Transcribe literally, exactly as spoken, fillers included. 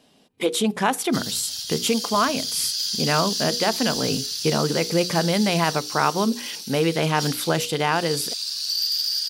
pitching customers, pitching clients, you know, uh, definitely. You know, they, they come in, they have a problem. Maybe they haven't fleshed it out as